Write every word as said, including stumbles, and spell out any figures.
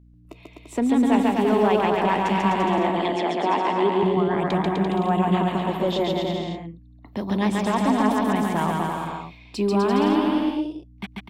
Sometimes I feel like I've got to have another answer. I've got, I need more. I don't know. I don't have a vision. But when I stop and ask myself, do I